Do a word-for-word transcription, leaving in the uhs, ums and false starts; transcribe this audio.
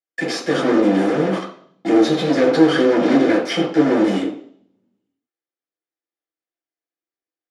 extermineurs et aux utilisateurs réguliers de la crypto-monnaie.